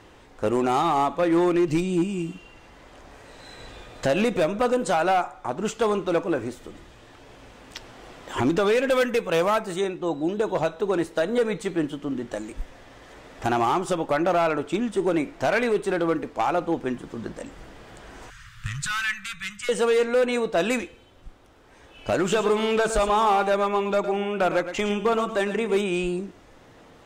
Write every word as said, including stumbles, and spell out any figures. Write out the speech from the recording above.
కరుణాపయోనిధి. తల్లి పెంపకం చాలా అదృష్టవంతులకు లభిస్తుంది. అమితమైనటువంటి ప్రేమాతిశయంతో గుండెకు హత్తుకొని స్తన్యమిచ్చి పెంచుతుంది తల్లి. తన మాంసపు కండరాలను చీల్చుకొని తరలి వచ్చినటువంటి పాలతో పెంచుతుంది తల్లి. పెంచాలంటే పెంచే సమయంలో నీవు తల్లివి. కలుష బృంద సమాగమమందకుండ రక్షింపను తండ్రివై.